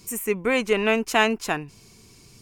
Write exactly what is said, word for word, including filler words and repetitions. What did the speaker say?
Sisi bridge no nchan-chan.